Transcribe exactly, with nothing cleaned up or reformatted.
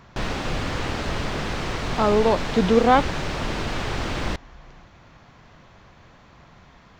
Алло, ты дурак?